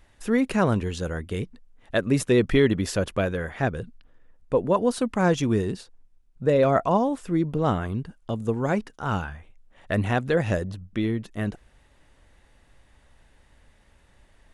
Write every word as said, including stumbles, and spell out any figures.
Three calendars at our gate. At least they appear to be such by their habit. But what will surprise you is, they are all three blind of the right eye, and have their heads, beards, and